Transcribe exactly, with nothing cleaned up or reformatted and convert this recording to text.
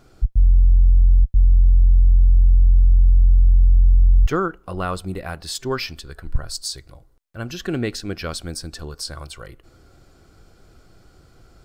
Dirt allows me to add distortion to the compressed signal, and I'm just going to make some adjustments until it sounds right.